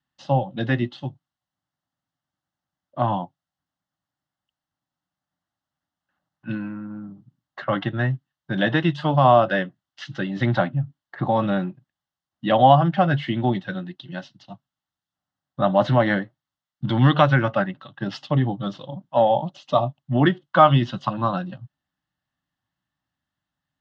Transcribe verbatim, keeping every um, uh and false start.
소, 레데리 투. 어, 음, 그러긴 해. 근데 레데리 투가 내 진짜 인생작이야. 그거는 영화 한 편의 주인공이 되는 느낌이야, 진짜. 나 마지막에 눈물까지 흘렸다니까. 그 스토리 보면서. 어, 진짜 몰입감이 진짜 장난 아니야.